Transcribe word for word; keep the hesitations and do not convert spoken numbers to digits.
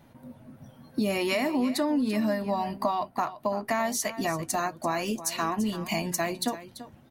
爺爺好鍾意去旺角白布街食油炸鬼炒麵艇仔粥